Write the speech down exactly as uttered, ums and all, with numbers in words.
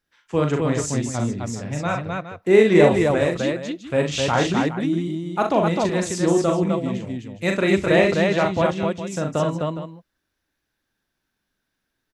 Foi onde eu conheci a Melissa Renata. Ele é o Fred, Fred Scheible, e atualmente ele é C E O da Univision. Entra aí, Fred, já pode ir sentando.